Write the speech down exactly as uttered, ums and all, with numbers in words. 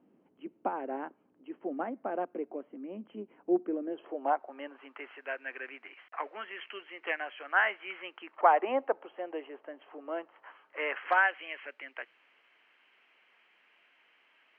de parar, de fumar e parar precocemente, ou pelo menos fumar com menos intensidade na gravidez. Alguns estudos internacionais dizem que quarenta por cento das gestantes fumantes é, fazem essa tentativa.